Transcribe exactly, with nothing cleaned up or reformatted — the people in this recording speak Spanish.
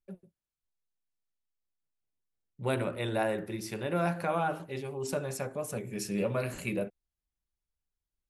Bueno, en la del prisionero de Azkaban, ellos usan esa cosa que se llama el giratorio